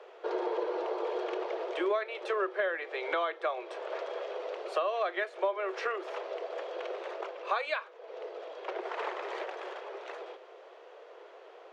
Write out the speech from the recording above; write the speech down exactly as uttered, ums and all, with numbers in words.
Do I need to repair anything? No, I don't. So, I guess moment of truth. Hiya!